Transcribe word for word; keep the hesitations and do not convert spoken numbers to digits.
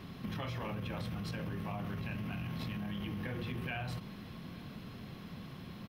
truss rod adjustments every five or ten minutes. You know, you go too fast,